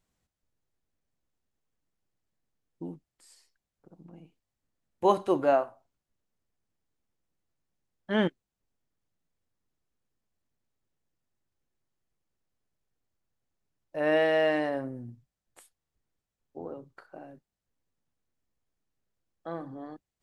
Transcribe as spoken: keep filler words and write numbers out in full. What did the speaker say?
Putz, calma aí. Portugal. Hum, é... Pô, cara. Aham.